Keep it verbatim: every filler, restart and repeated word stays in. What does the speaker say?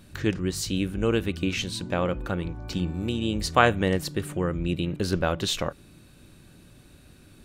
could receive notifications about upcoming team meetings five minutes before a meeting is about to start.